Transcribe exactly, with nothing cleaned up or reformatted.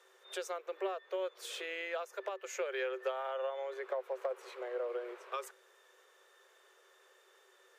ce s-a întâmplat tot și a scăpat ușor el, dar am auzit că au fost alții și mai greu răniți.